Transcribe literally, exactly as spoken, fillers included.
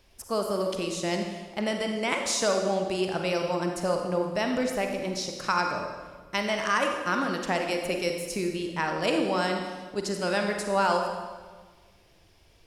disclose the location. And then the next show won't be available until November second in Chicago. And then I, I'm gonna try to get tickets to the L A one, which is November twelfth.